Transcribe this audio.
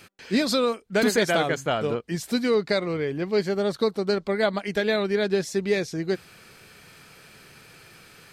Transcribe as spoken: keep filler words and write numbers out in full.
Io sono Dario tu sei Castaldo, Dario Castaldo, in studio con Carlo Reglia, e voi siete all'ascolto del programma italiano di Radio S B S di que-